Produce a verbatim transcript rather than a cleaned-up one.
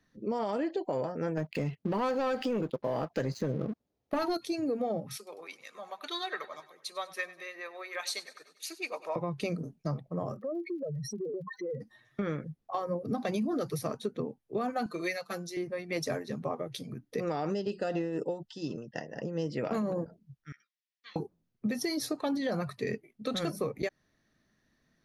まあ、あれとかはなんだっけバーガーキングとかはあったりするの？バーガーキングもすごい多いね。まあ、マクドナルドがなんか一番全米で多いらしいんだけど、次がバーガーキングなのかな。ロールピザね、すごい多くて。うん。あの、なんか日本だとさ、ちょっとワンランク上な感じのイメージあるじゃん、バーガーキングって。まあ、アメリカ流大きいみたいなイメージはある。うん。別にそういう感じじゃなくて、どっちかというと、うん、いや、